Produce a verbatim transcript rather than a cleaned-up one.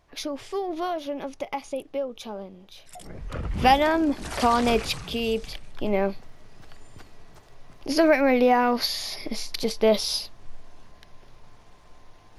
actual full version of the S eight build challenge. Venom, Carnage, Cubed, you know. There's nothing really else, it's just this.